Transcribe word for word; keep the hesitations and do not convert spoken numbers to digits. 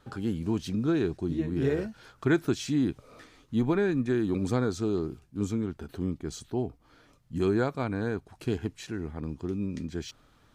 그게 이루어진 거예요. 그 이후에. 예, 예. 그랬듯이 이번에 이제 용산에서 윤석열 대통령께서도 여야 간에 국회 협치를 하는 그런 이제